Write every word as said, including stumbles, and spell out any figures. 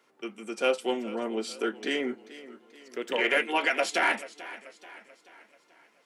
The, the, the test one run was thirteen. Let's go to you didn't look at the stats!